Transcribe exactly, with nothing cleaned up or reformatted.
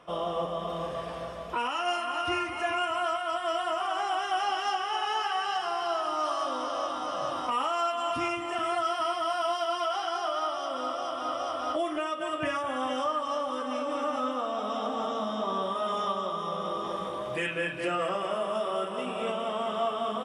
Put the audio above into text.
दिल जानिया